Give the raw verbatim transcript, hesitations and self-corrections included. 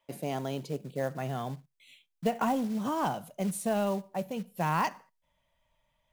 family and taking care of my home that I love. And so I think that